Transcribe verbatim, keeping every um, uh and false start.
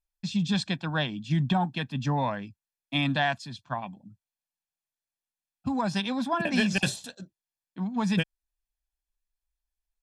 You just get the rage. You don't get the joy. And that's his problem. Who was it? It was one of these. This, was it?